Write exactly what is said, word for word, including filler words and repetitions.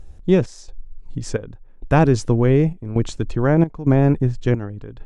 "Yes," he said, "that is the way in which the tyrannical man is generated.